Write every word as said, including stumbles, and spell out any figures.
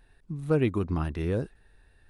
Very good, my dear.